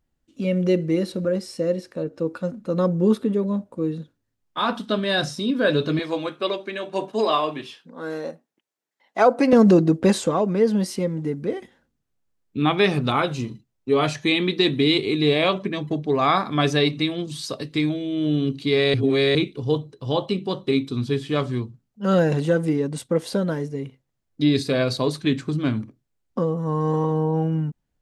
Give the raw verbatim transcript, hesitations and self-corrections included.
I M D B sobre as séries, cara. Tô, ca- tô na busca de alguma coisa. Ah, tu também é assim, velho? Eu também vou muito pela opinião popular, ó, bicho. É, é a opinião do, do pessoal mesmo, esse I M D B? Na verdade, eu acho que o I M D B, ele é a opinião popular, mas aí tem um, sa- tem um que é, o é Hot- Rotten Potato, não sei se você já viu. Ah, é, já vi, é dos profissionais daí. Isso, é só os críticos mesmo. Ahn,